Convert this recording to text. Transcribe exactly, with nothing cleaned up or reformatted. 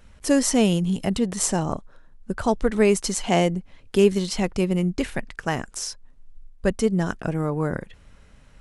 So saying, he entered the cell. The culprit raised his head, gave the detective an indifferent glance, but did not utter a word.